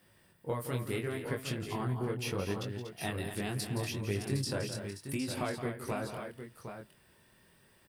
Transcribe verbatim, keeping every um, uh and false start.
Offering data encryption, onboard shortage, and advanced motion-based insights, these hybrid cloud